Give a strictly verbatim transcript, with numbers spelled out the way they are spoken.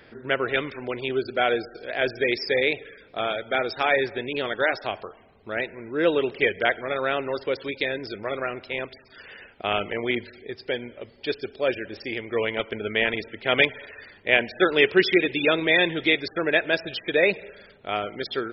Remember him from when he was about as, as they say, uh, about as high as the knee on a grasshopper, right? When real little kid, back running around Northwest weekends and running around camps. Um, and we've it's been a, just a pleasure to see him growing up into the man he's becoming. And certainly appreciated the young man who gave the sermonette message today, uh, Mister